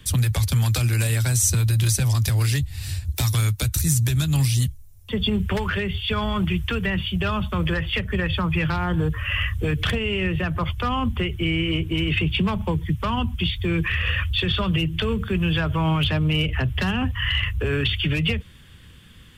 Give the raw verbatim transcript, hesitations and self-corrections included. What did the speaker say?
départementale de l'A R S des Deux-Sèvres, interrogée par Patrice Bémanangi. C'est une progression du taux d'incidence, donc de la circulation virale euh, très importante et, et, et effectivement préoccupante, puisque ce sont des taux que nous n'avons jamais atteints, euh, ce qui veut dire